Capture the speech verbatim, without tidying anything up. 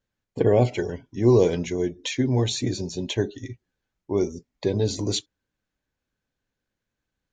Thereafter, Ula enjoyed two more seasons in Turkey with Denizlispor.